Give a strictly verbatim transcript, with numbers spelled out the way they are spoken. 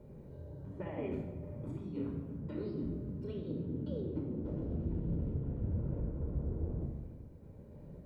vijf, vier, drie, twee, één.